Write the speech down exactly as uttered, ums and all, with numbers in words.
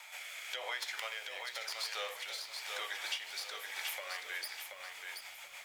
Don't waste your money on the expensive stuff. Just go get the cheapest stuff you can find, basically.